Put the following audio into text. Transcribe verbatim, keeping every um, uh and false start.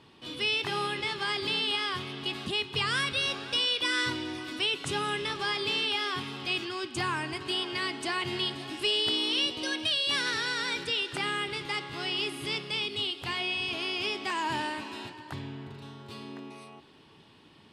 वे रोण वाले आ किथे प्यार तेरा, वे चाहण वाले आ तेनू जानदी ना जानी। वे दुनिया जे जानदा कोई इज्जत नहीं करदा।